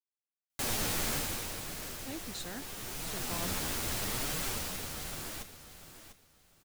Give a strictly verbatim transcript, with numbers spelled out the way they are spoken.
Thank you, sir. That's called.